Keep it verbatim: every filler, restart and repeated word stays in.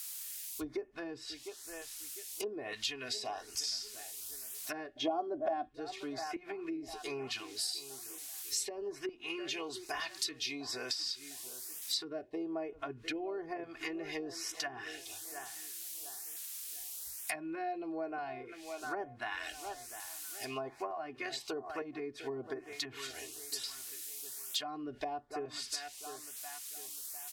we get this, we get this we get image, in a sense, that John the Baptist, receiving these angels, sends the angels back to Jesus so that they might adore him in his stead. And then when I read that, I'm like, well, I guess their play dates were a bit different. John the Baptist